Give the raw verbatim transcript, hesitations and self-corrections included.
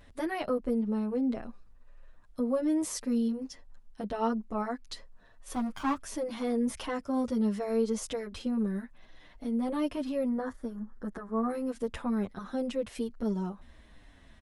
Then I opened my window. A woman screamed, a dog barked, some cocks and hens cackled in a very disturbed humor, and then I could hear nothing but the roaring of the torrent a hundred feet below.